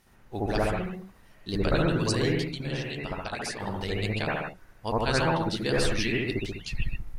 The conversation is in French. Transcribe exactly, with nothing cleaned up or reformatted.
Au plafond, les panneaux de mosaïque imaginés par Alexandre Deineka représentent divers sujets épiques.